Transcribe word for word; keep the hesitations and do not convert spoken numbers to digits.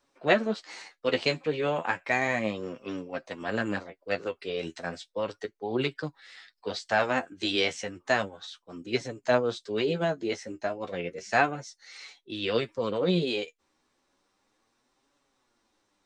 Recuerdos, por ejemplo, yo acá en, en Guatemala me recuerdo que el transporte público costaba diez centavos. Con diez centavos tú ibas, diez centavos regresabas y hoy por hoy